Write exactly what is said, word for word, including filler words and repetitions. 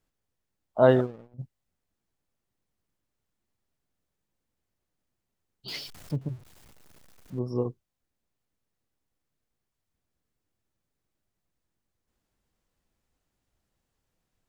ايوه. بالظبط.